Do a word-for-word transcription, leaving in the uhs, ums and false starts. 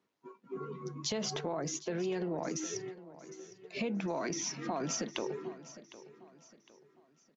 Chest voice, the real voice. Head voice, falsetto.